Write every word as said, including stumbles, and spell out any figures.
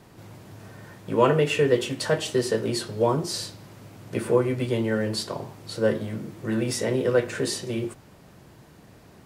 You want to make sure that you touch this at least once before you begin your install so that you release any electricity